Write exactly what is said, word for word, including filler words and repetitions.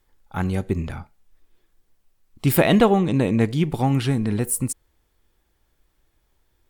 Anja Binder. Die Veränderungen in der Energiebranche in den letzten